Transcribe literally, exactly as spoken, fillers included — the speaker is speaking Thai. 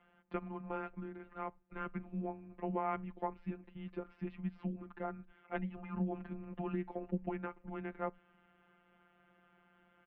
จำนวนมากเลยนะครับน่าเป็นห่วงเพราะว่ามีความเสี่ยงที่จะเสียชีวิตสูงเหมือนกันอันนี้ยังไม่รวมถึงตัวเลขของผู้ป่วยหนักด้วยนะครับ